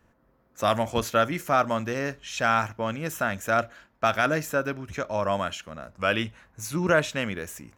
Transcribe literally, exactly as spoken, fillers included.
سروان خسروی فرمانده شهربانی سنگسر بغلش زده بود که آرامش کند، ولی زورش نمی رسید.